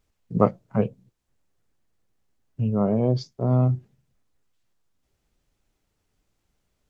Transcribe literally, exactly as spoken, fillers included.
Va, ahí, ahí va esta.